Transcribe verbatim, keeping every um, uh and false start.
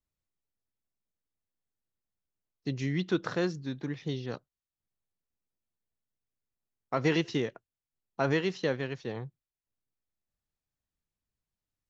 C'est du huit au treize de Dhul Hijjah. À vérifier. À vérifier, à vérifier, hein.